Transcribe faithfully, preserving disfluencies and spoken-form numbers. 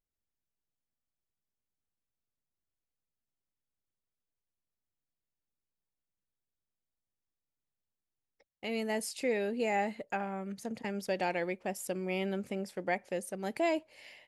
I mean, that's true. Yeah. Um, sometimes my daughter requests some random things for breakfast. I'm like, hey,